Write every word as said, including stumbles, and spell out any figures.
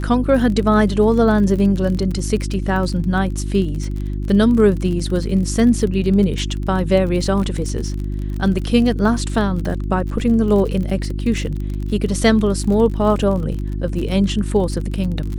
Conqueror had divided all the lands of England into sixty thousand knights' fees. The number of these was insensibly diminished by various artificers, and the king at last found that by putting the law in execution he could assemble a small part only of the ancient force of the kingdom.